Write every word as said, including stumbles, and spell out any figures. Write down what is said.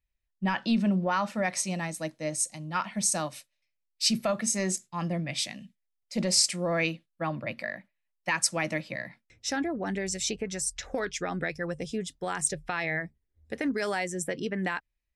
Not even while Phyrexianized like this, and not herself, she focuses on their mission, to destroy Realmbreaker. That's why they're here. Chandra wonders if she could just torch Realmbreaker with a huge blast of fire, but then realizes that even that